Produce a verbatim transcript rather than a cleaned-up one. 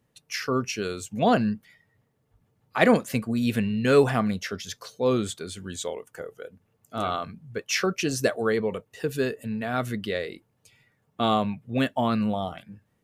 churches, one, I don't think we even know how many churches closed as a result of COVID. Um, but churches that were able to pivot and navigate um, went online.